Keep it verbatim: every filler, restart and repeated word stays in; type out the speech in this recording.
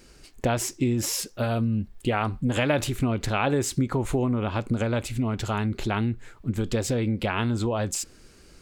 Das ist ähm, ja ein relativ neutrales Mikrofon oder hat einen relativ neutralen Klang und wird deswegen gerne so als